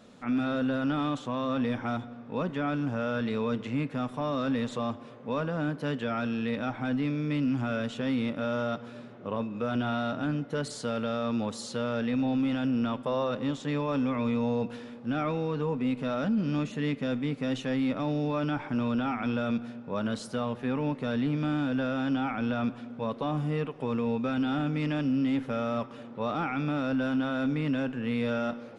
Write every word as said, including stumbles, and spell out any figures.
أعمالنا صالحة واجعلها لوجهك خالصة ولا تجعل لأحد منها شيئا. ربنا أنت السلام السالم من النقائص والعيوب، نعوذ بك أن نشرك بك شيئا ونحن نعلم، ونستغفرك لما لا نعلم. وطهر قلوبنا من النفاق وأعمالنا من الرياء،